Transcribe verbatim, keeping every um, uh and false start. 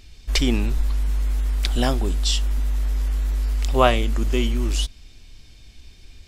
Latin language. Why do they use